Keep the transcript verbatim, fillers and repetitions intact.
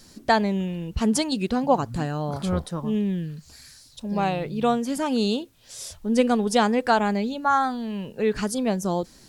있다는 반증이기도 한 것 같아요. 그렇죠. 음, 정말 네. 이런 세상이 언젠간 오지 않을까라는 희망을 가지면서